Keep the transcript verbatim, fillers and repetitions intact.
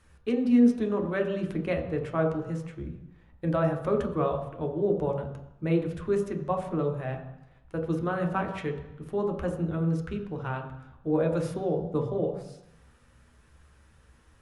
Indians do not readily forget their tribal history, and I have photographed a war bonnet made of twisted buffalo hair that was manufactured before the present owner's people had or ever saw the horse.